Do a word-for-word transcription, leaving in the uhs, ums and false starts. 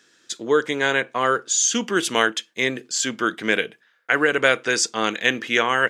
working on it are super smart and super committed. I read about this on N P R,